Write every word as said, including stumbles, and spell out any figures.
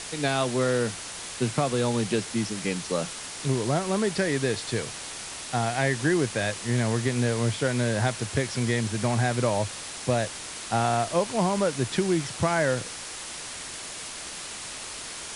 now we're there's probably only just decent games left. Ooh, let, let me tell you this too. Uh, I agree with that. You know, we're getting to, we're starting to have to pick some games that don't have it all. But uh, Oklahoma, the two weeks prior,